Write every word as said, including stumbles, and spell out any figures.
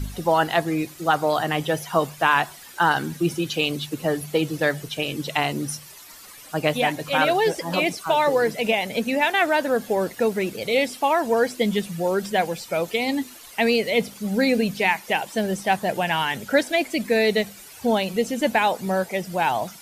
people on every level. And I just hope that um, we see change because they deserve the change. And like I said, yeah, the crowd, and it was, it's far worse. Again, if you have not read the report, go read it. It is far worse than just words that were spoken. I mean, it's really jacked up, some of the stuff that went on. Chris makes a good point. This is about Merck as well.